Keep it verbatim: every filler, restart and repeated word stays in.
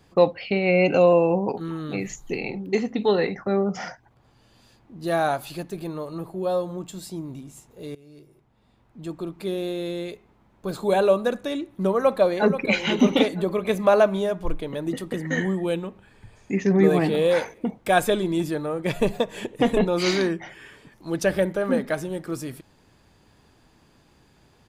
Cuphead o Mm, este, de ese tipo de juegos. ya, fíjate que no, no he jugado muchos indies. Eh, yo creo que pues jugué al Undertale, no me lo acabé, lo acabé. Yo creo que, yo creo que es mala mía porque me han dicho que es muy bueno. Sí, eso es muy Lo bueno. dejé casi al inicio, ¿no? No sé si mucha gente me casi me crucifica.